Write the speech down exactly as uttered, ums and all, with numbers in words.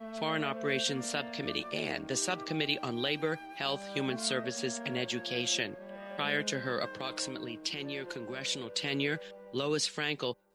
Foreign Operations Subcommittee and the Subcommittee on Labor, Health, Human Services, and Education. Prior to her approximately ten-year congressional tenure, Lois Frankel